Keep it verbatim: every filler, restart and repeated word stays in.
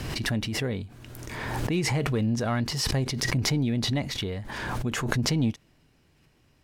twenty twenty-three. These headwinds are anticipated to continue into next year, which will continue